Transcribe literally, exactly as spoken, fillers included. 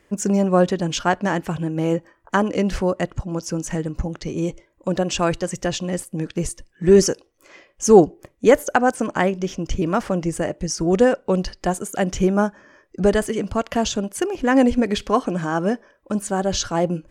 funktionieren wollte, dann schreibt mir einfach eine Mail an info at promotionsheldin punkt de und dann schaue ich, dass ich das schnellstmöglichst löse. So, jetzt aber zum eigentlichen Thema von dieser Episode und das ist ein Thema, über das ich im Podcast schon ziemlich lange nicht mehr gesprochen habe, und zwar das Schreiben